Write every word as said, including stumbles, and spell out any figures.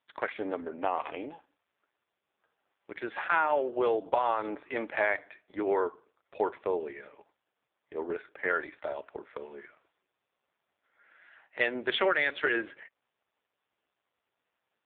question number nine, which is how will bonds impact your portfolio, your risk parity style portfolio? And the short answer is